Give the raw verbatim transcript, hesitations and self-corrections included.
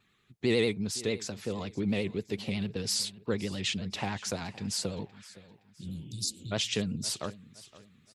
big mistakes I feel like we made with the Cannabis Regulation and Tax Act. And so these questions are